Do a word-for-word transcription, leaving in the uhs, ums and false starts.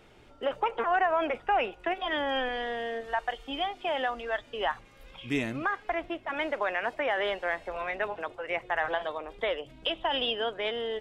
Les cuento ahora dónde estoy. Estoy en la presidencia de la universidad. Bien. Más precisamente, bueno, no estoy adentro en este momento porque no podría estar hablando con ustedes. He salido del